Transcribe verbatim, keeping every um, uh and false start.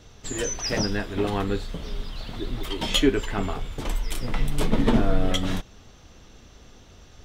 To get Ken out the line was, it should have come up. Um,